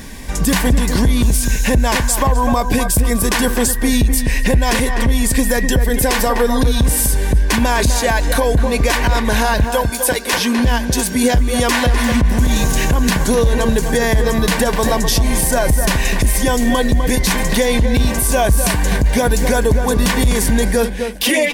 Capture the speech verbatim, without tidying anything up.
Different degrees, and I spiral my pigskins at different speeds, and I hit threes cause at different times I release. My shot, cold nigga, I'm hot. Don't be tight cause you not, just be happy I'm letting you breathe. I'm the good, I'm the bad, I'm the devil, I'm Jesus. It's Young Money, bitch, the game needs us. Gutter, gutter, what it is, nigga. Can't